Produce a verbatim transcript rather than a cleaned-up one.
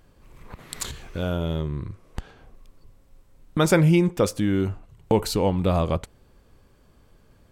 Um, men sen hintas det ju också om det här att